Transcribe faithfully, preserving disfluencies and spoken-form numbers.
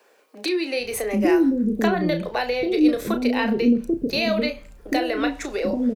diwi leydi Sénégal kala neɗɗo ɓaleejo ina foti arde ƴeewde galle maccuɓe o